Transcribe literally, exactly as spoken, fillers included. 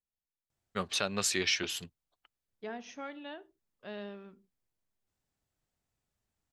Bilmiyorum, sen nasıl yaşıyorsun? Yani şöyle, e,